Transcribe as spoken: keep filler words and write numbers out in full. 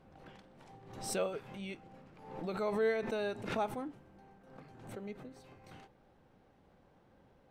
So you look over at the, the platform for me, please.